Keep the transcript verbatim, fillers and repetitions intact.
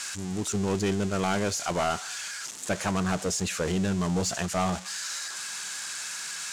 wozu Neuseeland in der Lage ist, aber da kann man halt das nicht verhindern. Man muss einfach